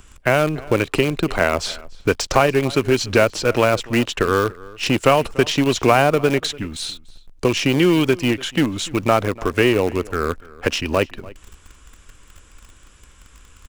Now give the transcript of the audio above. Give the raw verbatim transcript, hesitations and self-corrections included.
And when it came to pass that tidings of his debts at last reached her, she felt that she was glad of an excuse, though she knew that the excuse would not have prevailed with her had she liked him.